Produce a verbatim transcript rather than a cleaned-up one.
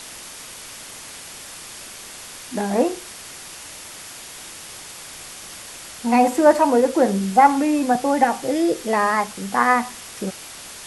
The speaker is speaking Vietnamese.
Đấy. Ngày xưa trong mấy cái quyển zombie mà tôi đọc ấy là chúng ta